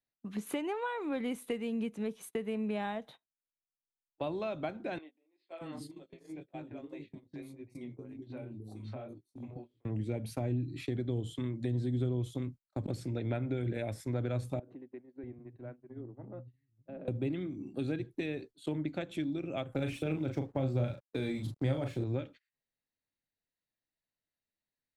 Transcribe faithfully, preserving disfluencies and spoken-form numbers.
Senin var mı böyle istediğin, gitmek istediğin bir yer? Vallahi ben de hani deniz falan aslında benim de tatil anlayışım senin dediğin gibi böyle güzel kumsal kum olsun, güzel bir sahil şeridi olsun, denize güzel olsun kafasındayım. Ben de öyle aslında biraz tatili denizle nitelendiriyorum ama e, benim özellikle son birkaç yıldır arkadaşlarım da çok fazla e, gitmeye başladılar.